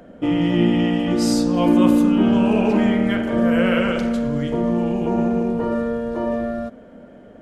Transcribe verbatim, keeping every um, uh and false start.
Peace of the flowing air to you.